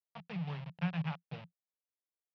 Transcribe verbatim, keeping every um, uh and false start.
something where you kind of have to